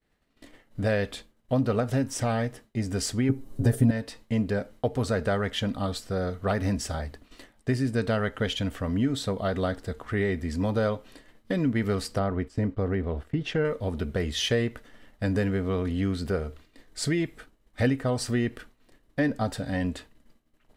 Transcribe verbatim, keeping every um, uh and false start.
that on the left hand side is the sweep definite in the opposite direction as the right hand side. This is the direct question from you, so I'd like to create this model, and we will start with simple revolve feature of the base shape, and then we will use the sweep, helical sweep, and at the end